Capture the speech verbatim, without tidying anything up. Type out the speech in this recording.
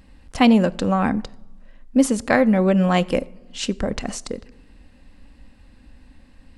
Tiny looked alarmed. Missus Gardner wouldn't like it, she protested.